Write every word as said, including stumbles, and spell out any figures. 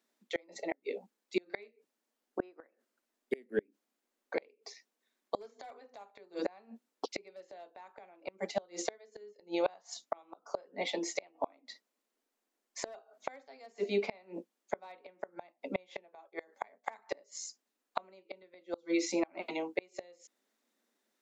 during this interview. Do you agree? We agree. We agree. Great. Well, let's start with Doctor Liu then, to give us a background on infertility services in the U S from a clinician standpoint. So first, I guess if you can provide information about your prior practice. How many individuals were you seeing on an annual basis?